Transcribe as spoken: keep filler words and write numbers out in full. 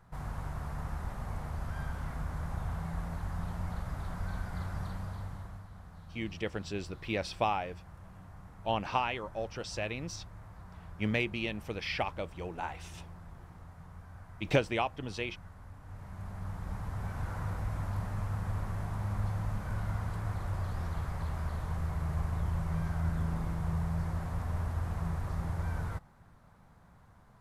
Huge difference is the P S five on high or ultra settings, you may be in for the shock of your life, because the optimization